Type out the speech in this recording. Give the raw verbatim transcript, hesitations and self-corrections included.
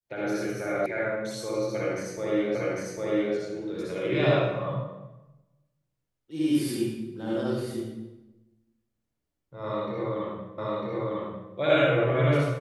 tal vez pensar que hagan cosas para mis cuellos, para mis cuellos, es punto de estabilidad, ¿no? Y sí, la verdad que sí. Ah, qué bueno, ah, qué bueno. Bueno, pero por lo menos